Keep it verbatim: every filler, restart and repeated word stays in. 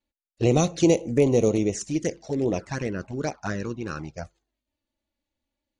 Le macchine vennero rivestite con una carenatura aerodinamica.